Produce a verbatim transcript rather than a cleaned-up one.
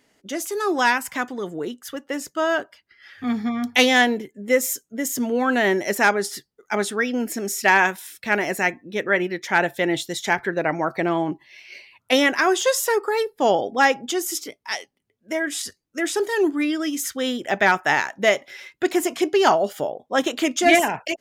just in the last couple of weeks with this book. Mm-hmm. And this this morning, as I was I was reading some stuff, kind of as I get ready to try to finish this chapter that I'm working on, and I was just so grateful. Like, just I, there's there's something really sweet about that. That because it could be awful, like it could just yeah. it